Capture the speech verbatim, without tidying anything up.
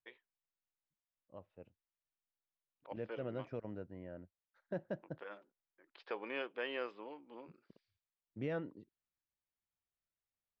Aferin. Lep Aferin demeden lan. Çorum dedin yani. Ben, kitabını ya- ben yazdım oğlum bunun. Bir an